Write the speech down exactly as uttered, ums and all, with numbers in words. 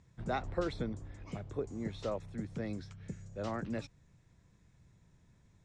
that person by putting yourself through things that aren't necessarily